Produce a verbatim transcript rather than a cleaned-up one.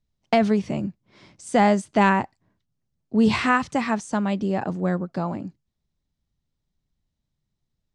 everything says that we have to have some idea of where we're going.